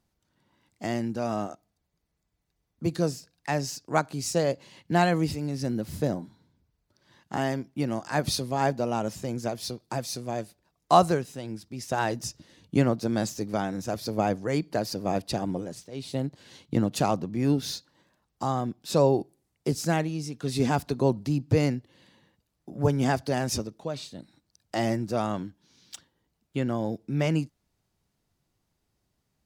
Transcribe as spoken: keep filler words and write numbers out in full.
And uh, because, as Rocky said, not everything is in the film. I'm, you know, I've survived a lot of things. I've su- I've survived other things besides, you know, domestic violence. I've survived rape. I've survived child molestation, you know, child abuse. Um, so it's not easy because you have to go deep in when you have to answer the question. And, um, you know, many